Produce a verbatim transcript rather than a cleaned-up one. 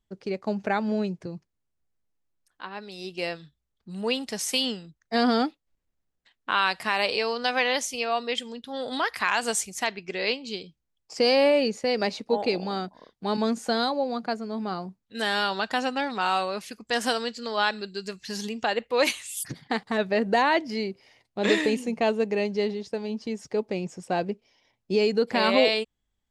Eu queria comprar muito. Ah, amiga, muito assim? Aham. Ah, cara, eu, na verdade, assim, eu almejo muito um- uma casa, assim, sabe, grande. Sei, sei, mas tipo o quê? Uma, Com- uma mansão ou uma casa normal? Não, uma casa normal. Eu fico pensando muito no, ah, meu Deus, eu preciso limpar depois. É verdade. Quando eu penso em casa grande, é justamente isso que eu penso, sabe? E aí do carro, É.